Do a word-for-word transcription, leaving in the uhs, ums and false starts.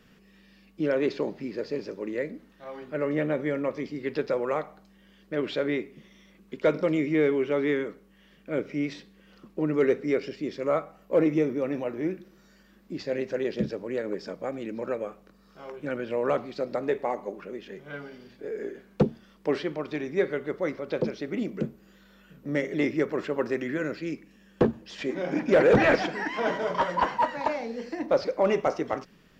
Il avait son fils à Saint-Symphorien. Ah oui. Alors il y en avait un autre ici qui était à Aulac. Mais vous savez, quand on est vieux, vous avez un fils, on ne veut le pire, ceci, cela, on est bien vu, on est mal vu. Il s'en est allé à Saint-Symphorien avec sa femme, il est mort là-bas. Ah oui. Il y en avait un Aulac qui ne s'entendait pas, comme vous savez. C'est, ah oui, oui. Euh, pour supporter les vieux, quelquefois, il faut être assez pénible. Mais les vieux, pour supporter les jeunes aussi, il y a l'inverse. Parce qu'on est passé par